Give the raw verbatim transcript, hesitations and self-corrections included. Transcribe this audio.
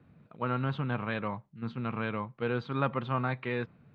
Bueno, no es un herrero, no es un herrero, pero es la persona que